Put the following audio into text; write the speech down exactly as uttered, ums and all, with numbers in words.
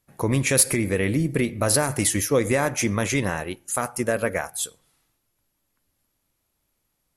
Comincia a scrivere libri basati sui suoi viaggi immaginari fatti da ragazzo.